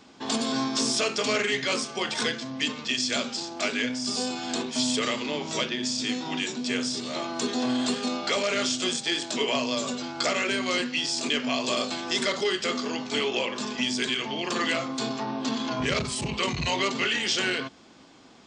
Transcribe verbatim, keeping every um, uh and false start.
Сотвори, Господь, хоть пятьдесят Одесс, все равно в Одессе будет тесно. Говорят, что здесь бывала королева из Непала и какой-то крупный лорд из Эдинбурга. И отсюда много ближе